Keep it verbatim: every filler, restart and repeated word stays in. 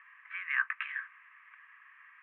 девятки.